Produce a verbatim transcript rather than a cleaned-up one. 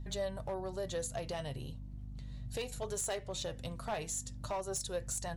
origin or religious identity. Faithful discipleship in Christ calls us to extend